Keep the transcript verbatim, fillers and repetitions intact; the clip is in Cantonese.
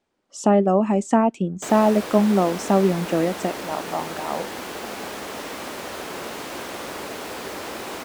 細佬喺沙田沙瀝公路收養左一隻流浪狗